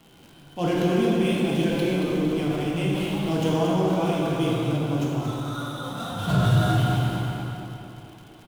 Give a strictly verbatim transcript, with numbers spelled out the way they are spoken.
auditorium में अजरकी मखलूकियाँ ने नौजवानों का एक भी